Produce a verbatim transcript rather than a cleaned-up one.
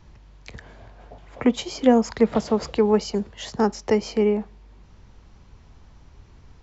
включи сериал склифосовский восемь шестнадцатая серия